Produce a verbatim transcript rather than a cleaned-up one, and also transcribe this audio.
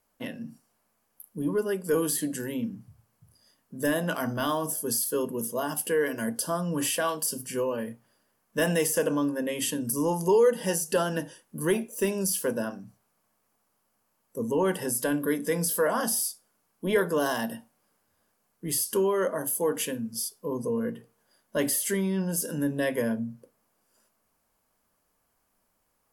And we were like those who dream. Then our mouth was filled with laughter, and our tongue with shouts of joy. Then they said among the nations, the Lord has done great things for them. The Lord has done great things for us. We are glad. Restore our fortunes, O Lord, like streams in the Negeb.